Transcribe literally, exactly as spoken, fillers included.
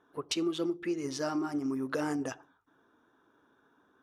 ku ttiimu z'omupiira ez'amaanyi mu Uganda.